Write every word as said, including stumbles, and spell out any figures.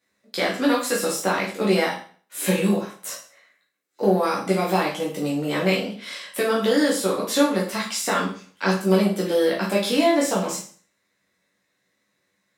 men också så starkt, och det är förlåt. Och det var verkligen inte min mening. För man blir ju så otroligt tacksam att man inte blir attackerad i sådana